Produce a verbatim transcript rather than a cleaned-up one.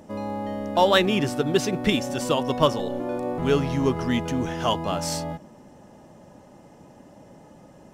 All I need is the missing piece to solve the puzzle. Will you agree to help us?